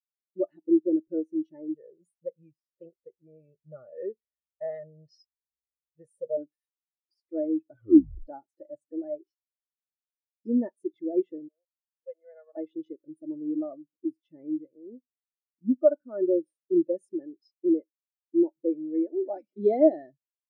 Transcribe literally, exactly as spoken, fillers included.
what happens when a person changes that you think that you know, and this sort of strange behaviour starts to escalate. In that situation, when you're in a relationship and someone you love is changing, you've got a kind of investment in it not being real. Like, yeah,